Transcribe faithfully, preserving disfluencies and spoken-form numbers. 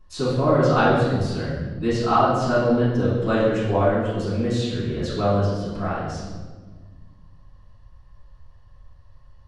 So far as I was concerned, this odd settlement of Pleasure Squires was a mystery as well as a surprise.